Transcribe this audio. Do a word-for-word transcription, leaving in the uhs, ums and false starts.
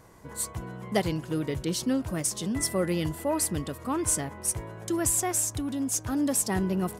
that include additional questions for reinforcement of concepts to assess students' understanding of